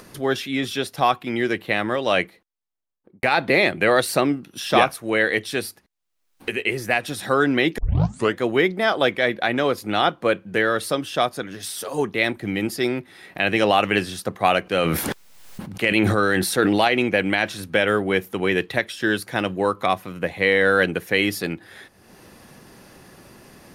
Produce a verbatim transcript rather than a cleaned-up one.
where she is just talking near the camera, like, goddamn, there are some shots yeah. where it's just, is that just her in makeup? Like a wig now? Like, I, I know it's not, but there are some shots that are just so damn convincing. And I think a lot of it is just the product of getting her in certain lighting that matches better with the way the textures kind of work off of the hair and the face. And